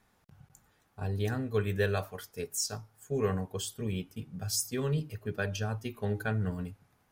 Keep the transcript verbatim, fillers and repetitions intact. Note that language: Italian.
Agli angoli della fortezza furono costruiti bastioni equipaggiati con cannoni.